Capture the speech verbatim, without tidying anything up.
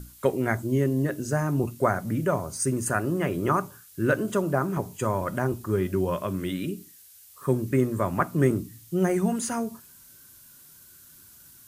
Cậu ngạc nhiên nhận ra một quả bí đỏ xinh xắn nhảy nhót lẫn trong đám học trò đang cười đùa ầm ĩ. Không tin vào mắt mình, ngày hôm sau,